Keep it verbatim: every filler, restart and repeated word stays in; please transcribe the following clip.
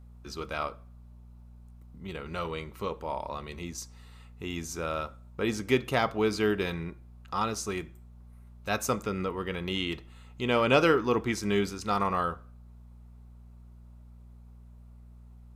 without, you know, knowing football. I mean, he's he's uh, but he's a good cap wizard, and honestly, that's something that we're going to need. You know, another little piece of news that's not on our